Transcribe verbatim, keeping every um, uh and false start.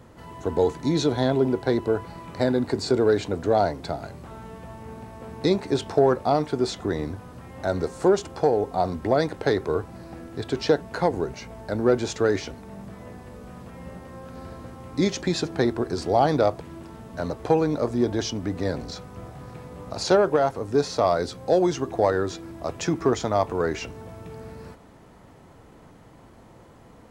for both ease of handling the paper and in consideration of drying time. Ink is poured onto the screen, and the first pull on blank paper is to check coverage and registration. Each piece of paper is lined up and the pulling of the edition begins. A serigraph of this size always requires a two-person operation.